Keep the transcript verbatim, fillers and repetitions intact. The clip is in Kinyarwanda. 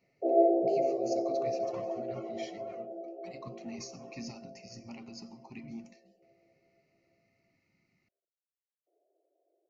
ndifuza ko twese twakomera kwishimira ariko tunayisaba ko izadutiza imbaraga zo gukora ibindi.